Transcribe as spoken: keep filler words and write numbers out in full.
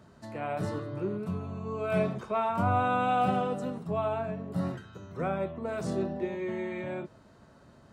Skies of blue and clouds of white, a bright blessed day.